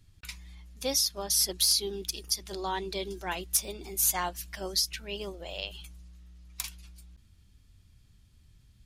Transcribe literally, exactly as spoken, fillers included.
This was subsumed into the London, Brighton and South Coast Railway.